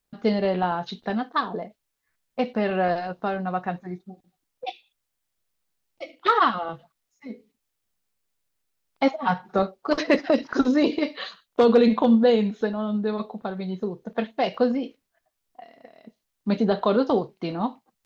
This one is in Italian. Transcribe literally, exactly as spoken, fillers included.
mantenere la città natale e per eh, fare una vacanza di famiglia. Eh, eh, Ah, sì, esatto, così tolgo le incombenze, no? Non devo occuparmi di tutto. Perfetto, così eh, metti d'accordo tutti, no?